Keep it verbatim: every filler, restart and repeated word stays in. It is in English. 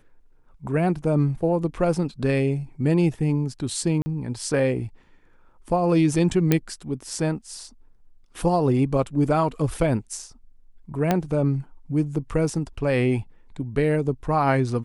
Grant them for the present day many things to sing and say, follies intermixed with sense, folly but without offence. Grant them with the present play to bear the prize of